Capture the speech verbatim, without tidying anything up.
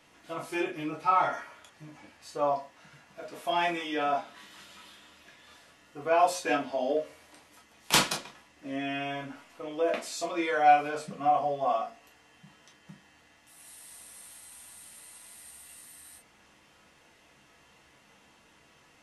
going to fit it in the tire. So I have to find the uh, the valve stem hole, and I'm going to let some of the air out of this, but not a whole lot.